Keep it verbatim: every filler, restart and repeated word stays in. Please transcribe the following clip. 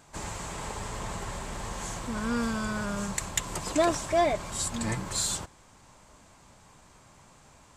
Mmm. Smells good. Stinks.